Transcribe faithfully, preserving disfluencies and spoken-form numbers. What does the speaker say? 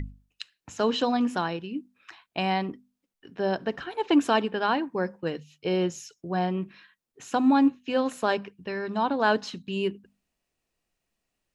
social anxiety. And the, the kind of anxiety that I work with is when someone feels like they're not allowed to be